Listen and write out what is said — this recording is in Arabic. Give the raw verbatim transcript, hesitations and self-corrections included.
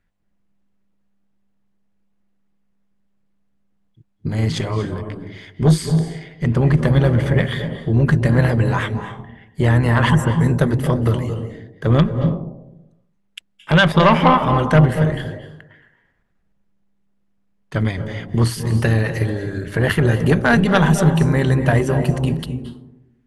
ماشي اقول لك. بص، انت ممكن تعملها بالفراخ وممكن تعملها باللحمه، يعني على حسب انت بتفضل ايه. تمام. انا بصراحه عملتها بالفراخ. تمام. بص انت الفراخ اللي هتجيبها هتجيبها على حسب الكميه اللي انت عايزها، ممكن تجيب كيلو.